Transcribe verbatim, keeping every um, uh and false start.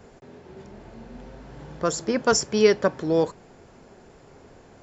поспи поспи это плохо